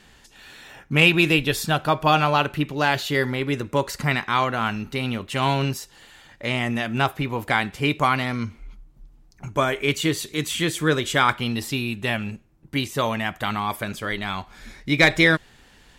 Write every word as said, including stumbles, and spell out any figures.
Maybe they just snuck up on a lot of people last year. Maybe the book's kind of out on Daniel Jones, and enough people have gotten tape on him. But it's just it's just really shocking to see them be so inept on offense right now. You got Darren